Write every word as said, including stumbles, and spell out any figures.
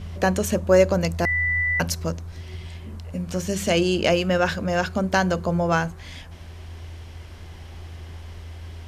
tanto se puede conectar a hotspot. Entonces ahí, ahí me vas, me vas contando cómo vas.